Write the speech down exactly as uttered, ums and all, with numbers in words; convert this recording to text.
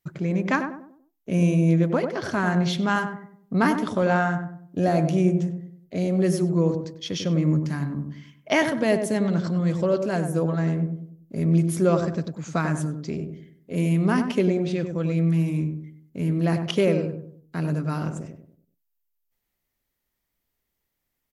בקליניקה, ובואי ככה נשמע מה את יכולה להגיד לזוגות ששומעים אותנו. איך בעצם אנחנו יכולות לעזור להם לצלוח את התקופה הזאת? מה הכלים שיכולים להקל על הדבר הזה?